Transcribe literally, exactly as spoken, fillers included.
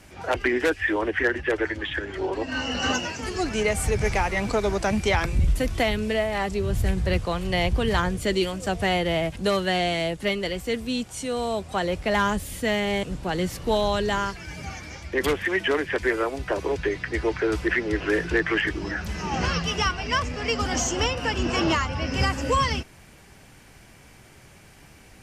abilitazione finalizzata all'immissione in ruolo. Che vuol dire essere precari ancora dopo tanti anni? Settembre arrivo sempre con, con l'ansia di non sapere dove prendere servizio, quale classe, in quale scuola. Nei prossimi giorni si aprirà un tavolo tecnico per definire le procedure. Noi chiediamo il nostro riconoscimento ad insegnare perché la scuola